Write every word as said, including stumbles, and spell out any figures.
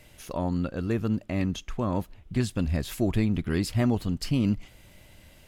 On eleven and twelve, Gisborne has fourteen degrees, Hamilton ten,